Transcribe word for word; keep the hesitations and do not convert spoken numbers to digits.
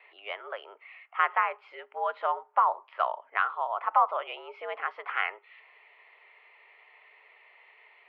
袁玲，他在直播中暴走，然后他暴走的原因是因为他是弹